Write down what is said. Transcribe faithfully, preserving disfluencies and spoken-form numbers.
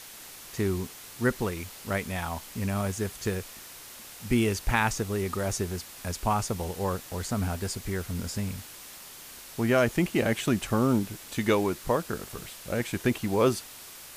to Ripley right now, you know, as if to be as passively aggressive as, as possible, or, or somehow disappear from the scene. Well, yeah, I think he actually turned to go with Parker at first. I actually think he was